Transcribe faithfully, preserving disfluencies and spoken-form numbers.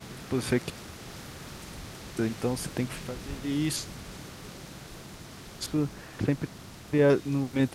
Você que... Então você tem que fazer isso. Isso sempre no momento